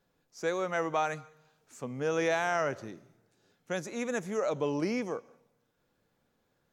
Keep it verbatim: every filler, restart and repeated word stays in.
Say it with me, everybody. Familiarity. Friends, even if you're a believer,